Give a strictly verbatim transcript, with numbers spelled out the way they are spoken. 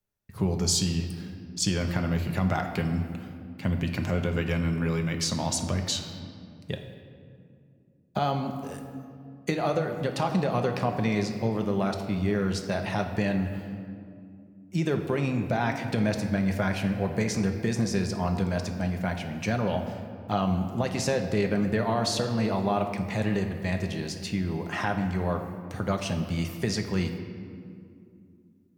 cool to see see them kind of make a comeback and kind of be competitive again and really make some awesome bikes. Yeah. Um, in other you know, talking to other companies over the last few years that have been either bringing back domestic manufacturing or basing their businesses on domestic manufacturing in general, um, like you said, Dave, I mean, there are certainly a lot of competitive advantages to having your production be physically